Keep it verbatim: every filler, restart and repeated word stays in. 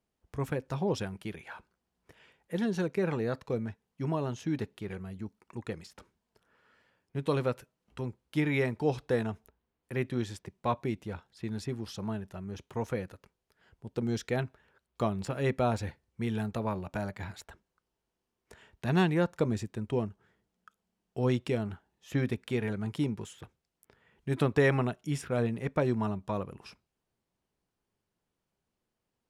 profeetta Hosean kirjaa. Edellisellä kerralla jatkoimme Jumalan syytekirjelmän ju- lukemista. Nyt olivat tuon kirjeen kohteena erityisesti papit ja siinä sivussa mainitaan myös profeetat, mutta myöskään kansa ei pääse millään tavalla pälkähästä. Tänään jatkamme sitten tuon oikean syytekirjelmän kimpussa. Nyt on teemana Israelin epäjumalan palvelus.